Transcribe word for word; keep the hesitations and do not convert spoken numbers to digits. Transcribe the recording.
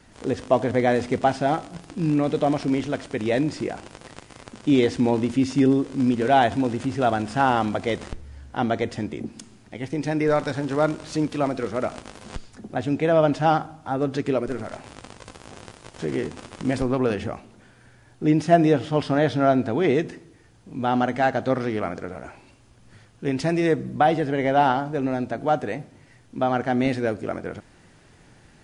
les poques vegades que passa, no tothom assumeix l'experiència i és molt difícil millorar, és molt difícil avançar amb aquest, amb aquest sentit. Aquest incendi d'Horta de Sant Joan, cinc quilòmetres hora. La Jonquera va avançar a dotze quilòmetres hora. O sigui, més del doble d'això. L'incendi de Solsonès noranta-vuit va marcar catorze quilòmetres hora. L'incendi de Bages de Berguedà del noranta-quatre va marcar més de deu quilòmetres hora.